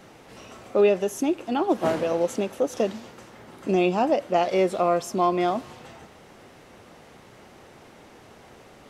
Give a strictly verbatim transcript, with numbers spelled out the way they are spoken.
But we have this snake and all of our available snakes listed. And there you have it. That is our small male